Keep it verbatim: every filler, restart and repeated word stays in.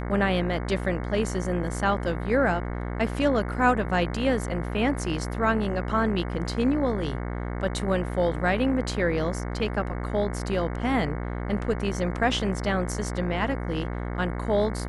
When I am at different places in the south of Europe, I feel a crowd of ideas and fancies thronging upon me continually. But to unfold writing materials, take up a cold steel pen, and put these impressions down systematically on cold